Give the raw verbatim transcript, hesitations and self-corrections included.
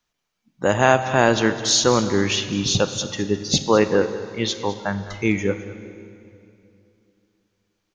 The haphazard cylinders he substituted display the musical fantasia.